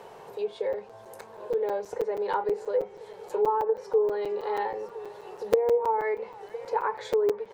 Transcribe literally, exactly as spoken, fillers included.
future. Who knows? Because, I mean, obviously, it's a lot of schooling, and it's very hard to actually